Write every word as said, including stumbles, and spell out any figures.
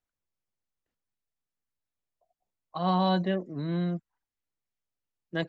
ああ、でも、うーん、なん